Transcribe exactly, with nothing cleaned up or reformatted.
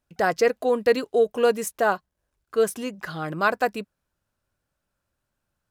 सीटाचेर कोण तरी ओंकलो दिसता. कसली घाण मारता ती.